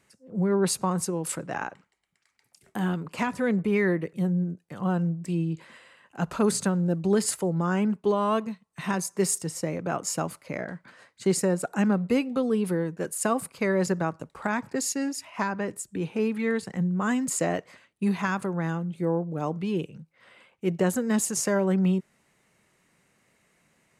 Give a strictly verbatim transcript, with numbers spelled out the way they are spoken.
We're responsible for that. Um, Catherine Beard in on the a post on the Blissful Mind blog has this to say about self-care. She says, I'm a big believer that self-care is about the practices, habits, behaviors, and mindset you have around your well-being. It doesn't necessarily mean